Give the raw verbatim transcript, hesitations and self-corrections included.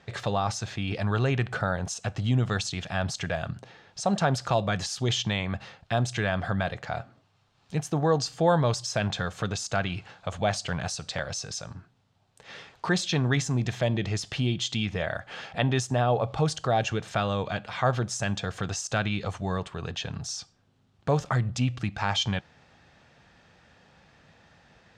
philosophy and related currents at the University of Amsterdam, sometimes called by the Swiss name Amsterdam Hermetica. It's the world's foremost center for the study of Western esotericism. Christian recently defended his PhD there and is now a postgraduate fellow at Harvard Center for the Study of World Religions. Both are deeply passionate